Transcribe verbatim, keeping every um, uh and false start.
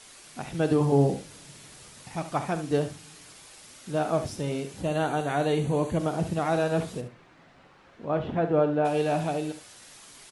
أحمده حق حمده لا أحصي ثناء عليه وكما أثنى على نفسه، وأشهد أن لا إله إلا